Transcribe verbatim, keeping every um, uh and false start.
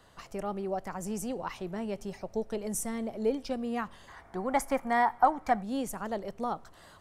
واحترام وتعزيز وحماية حقوق الإنسان للجميع دون استثناء أو تمييز على الإطلاق.